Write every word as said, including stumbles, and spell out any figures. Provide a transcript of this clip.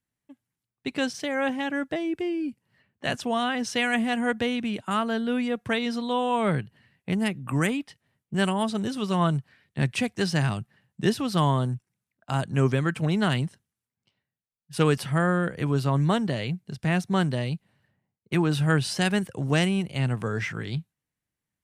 Because Sarah had her baby. That's why Sarah had her baby. Hallelujah. Praise the Lord. Isn't that great? Isn't that awesome? This was on, now check this out. This was on uh, November twenty-ninth. So it's her, it was on Monday, this past Monday. It was her seventh wedding anniversary.